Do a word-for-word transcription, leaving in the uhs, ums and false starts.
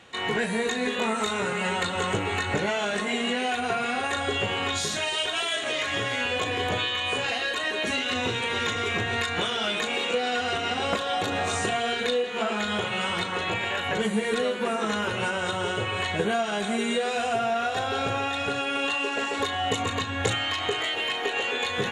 राहिया